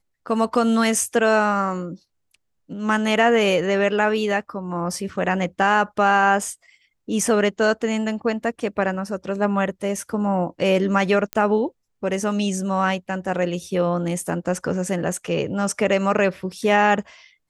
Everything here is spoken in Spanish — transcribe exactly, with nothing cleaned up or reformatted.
como con nuestra mm, manera de, de ver la vida como si fueran etapas y sobre todo teniendo en cuenta que para nosotros la muerte es como el mayor tabú. Por eso mismo hay tantas religiones, tantas cosas en las que nos queremos refugiar.